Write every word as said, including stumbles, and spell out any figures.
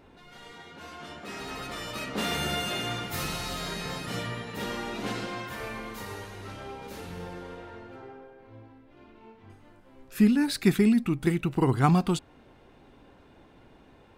Φίλες και φίλοι του τρίτου προγράμματος,